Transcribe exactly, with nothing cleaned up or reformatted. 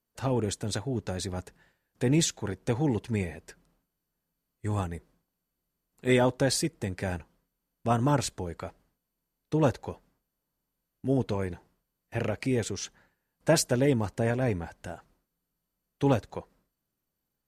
haudoistansa huutaisivat, te niskurit, te hullut miehet. Juhani, ei auttaisi sittenkään, vaan marspoika. Tuletko? Muutoin, herra Kiesus, tästä leimahtaa ja läimähtää. Tuletko?